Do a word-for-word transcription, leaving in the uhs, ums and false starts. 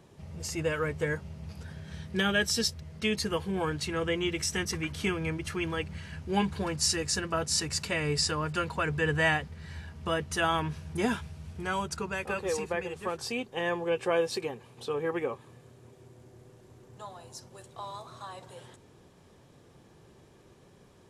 You see that right there? Now that's just due to the horns. You know, they need extensive EQing in between like one point six and about six K, so I've done quite a bit of that. But um, yeah, now let's go back up. Okay, and see we're if back in the front seat, and we're gonna try this again. So here we go. Noise with all high bits.